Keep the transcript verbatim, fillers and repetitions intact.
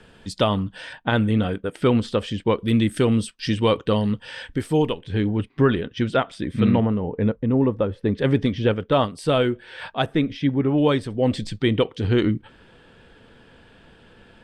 she's done, and you know the film stuff she's worked, the indie films she's worked on before Doctor Who was brilliant. She was absolutely phenomenal mm. in in all of those things, everything she's ever done. So I think she would have always have wanted to be in Doctor Who.